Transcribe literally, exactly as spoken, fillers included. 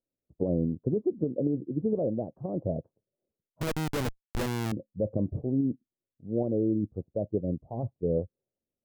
explain, because it's a, I mean, if you think about it in that context, how are you going to explain the complete one eighty perspective and posture